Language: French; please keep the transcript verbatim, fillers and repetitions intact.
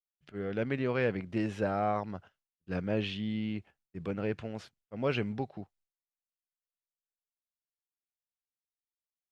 Tu peux l'améliorer avec des armes, de la magie, des bonnes réponses. Enfin, moi, j'aime beaucoup.